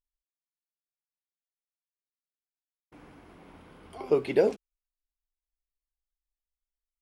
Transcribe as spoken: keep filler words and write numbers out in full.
Okie doke.